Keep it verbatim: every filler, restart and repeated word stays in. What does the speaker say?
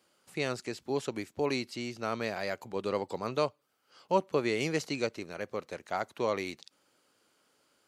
Mafiánske spôsoby v polícii, známe aj ako Bodorovo komando? Odpovie investigatívna reportérka Aktualít